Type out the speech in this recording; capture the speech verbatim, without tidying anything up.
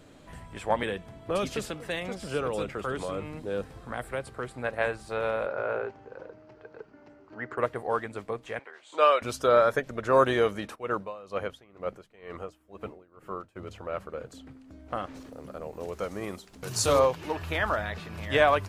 You just want me to no, teach just, you some things? Just a general it's interest a person, of mine. Yeah. Hermaphrodites, a person that has uh, uh, reproductive organs of both genders. No, just uh, I think the majority of the Twitter buzz I have seen about this game has flippantly referred to its hermaphrodites. Huh. And I don't know what that means. So, a little camera action here. Yeah, I like